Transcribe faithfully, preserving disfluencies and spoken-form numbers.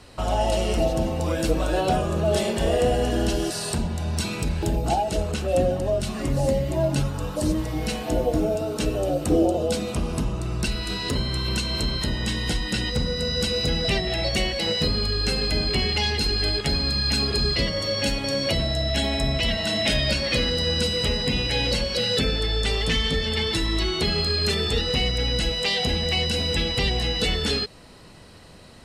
With my loneliness, I don't care what they say. The world that I love.